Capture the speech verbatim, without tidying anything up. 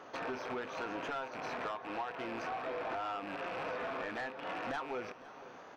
This switch doesn't trust, it's dropping markings, um, and that that was